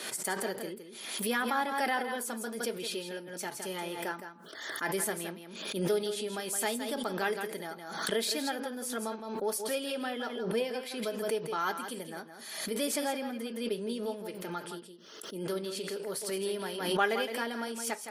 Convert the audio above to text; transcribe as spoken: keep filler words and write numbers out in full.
പശ്ചാത്തലത്തിൽ വ്യാപാര കരാറുകൾ സംബന്ധിച്ച വിഷയങ്ങളും ചർച്ചയായേക്കാം. അതേസമയം ഇന്തോനേഷ്യയുമായി സൈനിക പങ്കാളിത്തത്തിന് റഷ്യ നടത്തുന്ന ശ്രമം ഓസ്ട്രേലിയയുമായുള്ള ഉഭയകക്ഷി ബന്ധത്തെ ബാധിക്കില്ലെന്ന് വിദേശകാര്യമന്ത്രി പെന്നി വോങ് വ്യക്തമാക്കി. ഇന്തോനേഷ്യക്ക് ഓസ്ട്രേലിയയുമായി വളരെ കാലമായി